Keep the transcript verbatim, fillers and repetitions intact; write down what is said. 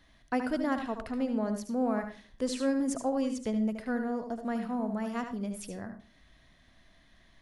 I could not help coming once more. This room has always been the kernel of my home, my happiness here.